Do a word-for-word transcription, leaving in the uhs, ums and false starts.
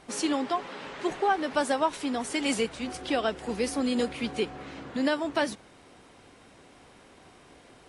Si longtemps, pourquoi ne pas avoir financé les études qui auraient prouvé son innocuité? Nous n'avons pas eu